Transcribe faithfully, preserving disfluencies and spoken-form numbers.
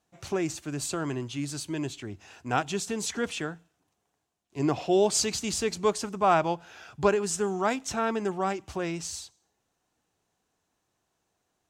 place for this sermon in Jesus' ministry, not just in Scripture, in the whole sixty-six books of the Bible, but it was the right time and the right place